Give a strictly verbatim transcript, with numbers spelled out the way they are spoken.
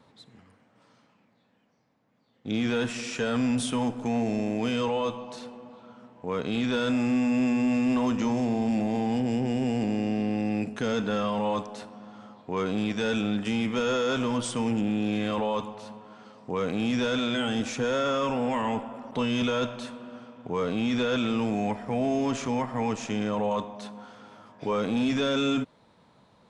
إذا الشمس كورت وإذا النجوم انكدرت وإذا الجبال سيرت وإذا العشار عطلت وإذا الوحوش حشرت وإذا